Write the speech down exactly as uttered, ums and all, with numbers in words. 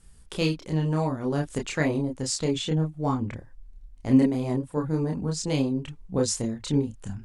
Kate and Honora left the train at the station of Wander, and the man for whom it was named was there to meet them.